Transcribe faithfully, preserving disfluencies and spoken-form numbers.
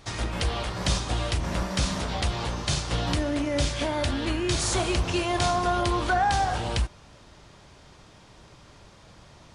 Shaking all over.